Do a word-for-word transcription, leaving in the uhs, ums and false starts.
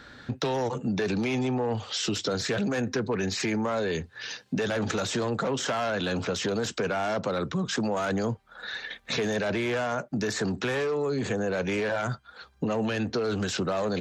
del mínimo sustancialmente por encima de, de la inflación causada y la inflación esperada para el próximo año, generaría desempleo y generaría un aumento desmesurado en el